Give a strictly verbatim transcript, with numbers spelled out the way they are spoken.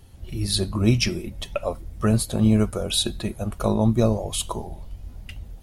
He is a graduate of Princeton University and Columbia Law School.